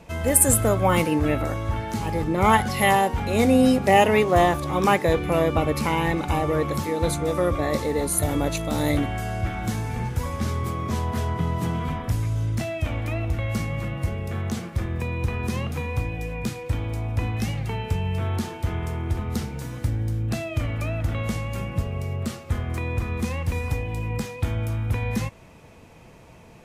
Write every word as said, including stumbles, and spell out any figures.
This is the Winding River. I did not have any battery left on my GoPro by the time I rode the Fearless River, but it is so much fun.